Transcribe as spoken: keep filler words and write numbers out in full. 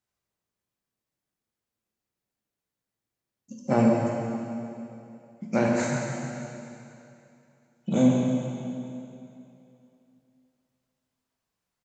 أيوه. أيوه. إمم.